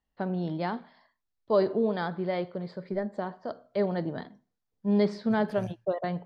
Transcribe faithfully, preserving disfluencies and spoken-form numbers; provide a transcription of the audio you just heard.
famiglia, poi una di lei con il suo fidanzato e una di me. Nessun altro Ok. amico era in